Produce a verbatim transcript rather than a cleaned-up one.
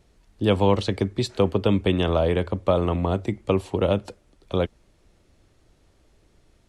Llavors aquest pistó pot empènyer l'aire cap al pneumàtic pel forat a la